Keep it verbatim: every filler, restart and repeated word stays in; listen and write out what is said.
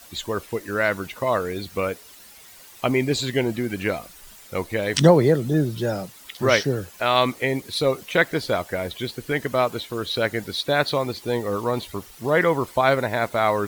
square foot your average car is, but I mean, this is going to do the job. Okay. No, it'll do the job. For right. Sure. Um, and so check this out, guys, just to think about this for a second. The stats on this thing are it runs for right over five and a half hours